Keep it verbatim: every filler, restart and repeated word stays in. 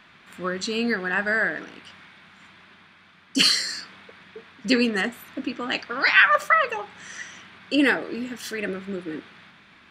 foraging or whatever, or like doing this, and people are like, rah, Fraggle. You know, you have freedom of movement.